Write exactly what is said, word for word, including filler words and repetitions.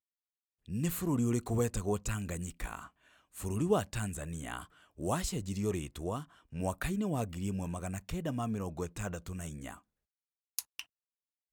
Nĩ bũrũri ũrĩkũ wetagwo Tanganyika? Bũrũri wa Tanzania wacenjirio rĩtwa mwaka-inĩ wa ngiri ĩmwe magana kenda ma mĩrongo ĩtandatũ na inya.